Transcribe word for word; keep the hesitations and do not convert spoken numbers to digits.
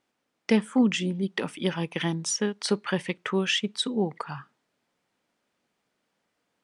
Der Fuji liegt auf ihrer Grenze zur Präfektur Shizuoka.